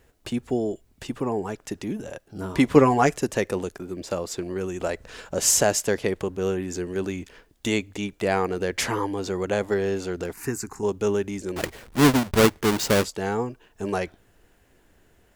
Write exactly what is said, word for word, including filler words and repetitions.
people people don't like to do that. No. People don't like to take a look at themselves and really like assess their capabilities and really dig deep down of their traumas or whatever it is, or their physical abilities, and like really break themselves down and like